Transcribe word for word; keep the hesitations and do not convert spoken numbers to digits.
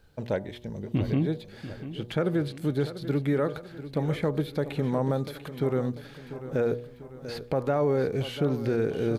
Tak, jeśli mogę mhm. powiedzieć, mhm. że czerwiec dwudziesty drugi rok to musiał być taki moment, w którym e, spadały szyldy